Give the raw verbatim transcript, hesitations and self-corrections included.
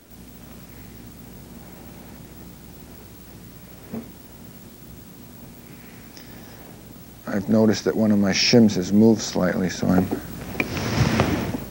I've noticed that one of my shims has moved slightly, so I'm